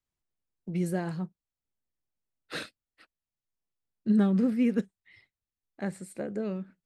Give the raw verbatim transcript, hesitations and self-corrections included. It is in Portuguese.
Bizarro. Não duvido. Assustador.